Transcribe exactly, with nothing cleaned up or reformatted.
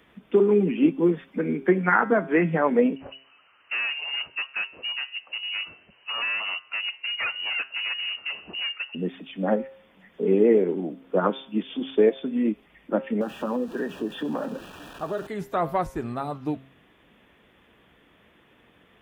eu não digo, isso não tem nada a ver realmente. Me senti mais é, o caso de sucesso de vacinação entre espécies humanas. Agora, quem está vacinado